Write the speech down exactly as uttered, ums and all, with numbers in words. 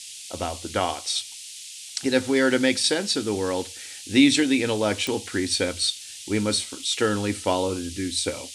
about the dots. And if we are to make sense of the world, these are the intellectual precepts we must sternly follow to do so.